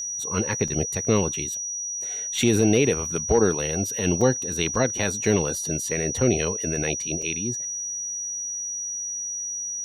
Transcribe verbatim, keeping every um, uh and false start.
on academic technologies. She is a native of the Borderlands and worked as a broadcast journalist in San Antonio in the nineteen eighties